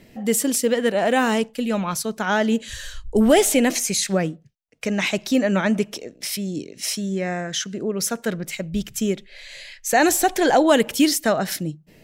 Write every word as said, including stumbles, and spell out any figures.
بدي سلسلة بقدر أقراها هيك كل يوم على صوت عالي وواسي نفسي شوي. كنا حاكين إنه عندك في في شو بيقولوا سطر بتحبيه كتير، بس أنا السطر الأول كتير استوقفني.